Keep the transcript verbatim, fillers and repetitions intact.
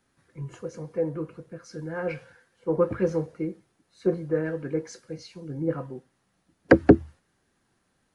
Une soixantaine d'autres personnages sont représentés, solidaires de l'expression de Mirabeau.